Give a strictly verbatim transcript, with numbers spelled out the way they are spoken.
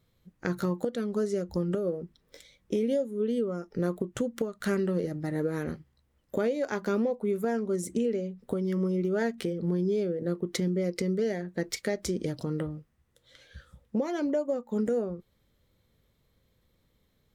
akaokota ngozi ya kondoo iliyovuliwa na kutupwa kando ya barabara. Kwa hiyo akaamua kuivaa ngozi ile kwenye mwili wake mwenyewe na kutembea tembea katikati ya kondoo. Mwana mdogo wa kondoo